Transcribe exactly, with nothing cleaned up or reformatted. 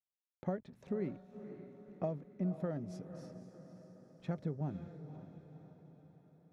Part three of Inferences, Chapter one.